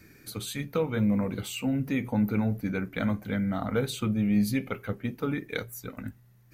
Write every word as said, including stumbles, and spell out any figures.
Su questo sito vengono riassunti i contenuti del piano triennale suddivisi per capitoli e azioni.